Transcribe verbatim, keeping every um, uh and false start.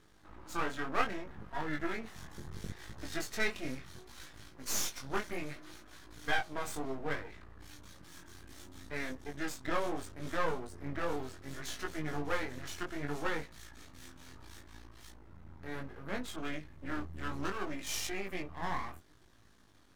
So as you're running, all you're doing is just taking and stripping that muscle away. And it just goes and goes and goes, and you're stripping it away, and you're stripping it away. And eventually, you're, you're literally shaving off